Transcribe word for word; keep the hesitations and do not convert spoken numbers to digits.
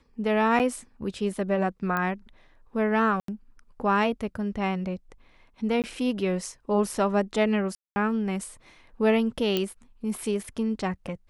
Their eyes, which Isabel admired, were round, quiet and contented, and their figures, also of a generous roundness, were encased in sealskin jacket.